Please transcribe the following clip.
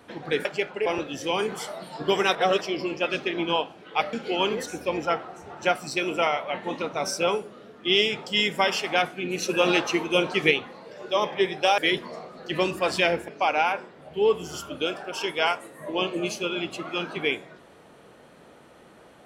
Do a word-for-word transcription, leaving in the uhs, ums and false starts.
O prefeito tinha plano dos ônibus, o governador Ratinho Júnior já determinou a cinco ônibus, que estamos já, já fizemos a, a contratação e que vai chegar para o início do ano letivo do ano que vem. Então a prioridade é que vamos fazer a preparar todos os estudantes para chegar no início do ano letivo do ano que vem.